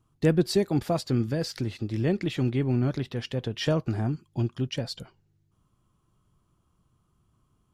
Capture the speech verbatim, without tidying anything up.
Der Bezirk umfasst im Westlichen die ländliche Umgebung nördlich der Städte Cheltenham und Gloucester.